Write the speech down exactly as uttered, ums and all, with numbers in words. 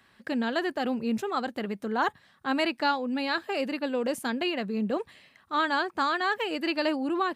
நல்லது தரும் என்றும் அவர் தெரிவித்துள்ளார். அமெரிக்கா உண்மையாக எதிரிகளோடு சண்டையிட வேண்டும், ஆனால் தானாக எதிரிகளை உருவாக்கி